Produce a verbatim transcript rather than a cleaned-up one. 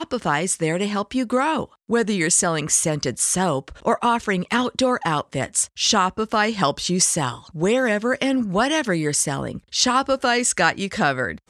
Shopify's there to help you grow. Whether you're selling scented soap or offering outdoor outfits, Shopify helps you sell. Wherever and whatever you're selling, Shopify's got you covered.